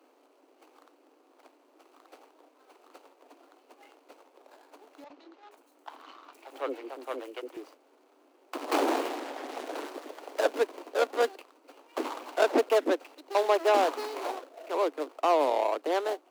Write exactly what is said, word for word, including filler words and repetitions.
I'm coming, get these. Epic, epic, epic, epic. Oh my god. Come on, come. Oh, damn it.